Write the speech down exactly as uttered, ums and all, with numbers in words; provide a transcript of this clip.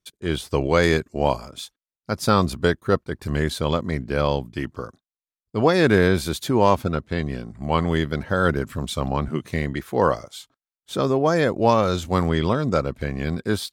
is the way it was. That sounds a bit cryptic to me, so let me delve deeper. The way it is is too often opinion, one we've inherited from someone who came before us. So the way it was when we learned that opinion is